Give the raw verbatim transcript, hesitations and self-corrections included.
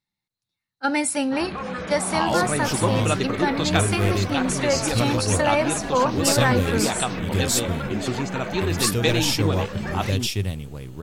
Amazingly, the Silva succeeds in convincing the kings to exchange slaves for new rifles. Instead of show up and do that shit anyway.